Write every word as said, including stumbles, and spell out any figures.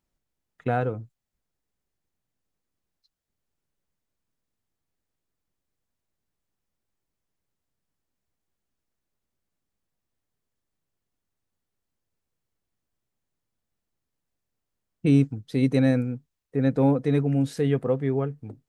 Claro, y sí, tienen, tiene todo, tiene como un sello propio igual.